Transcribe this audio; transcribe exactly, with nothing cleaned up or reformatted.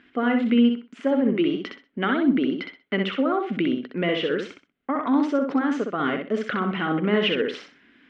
five beat, seven beat, nine beat, and twelve beat measures are also classified as compound measures.